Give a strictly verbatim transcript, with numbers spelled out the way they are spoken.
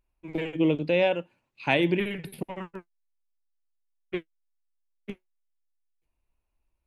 मेरे को लगता है यार हाइब्रिड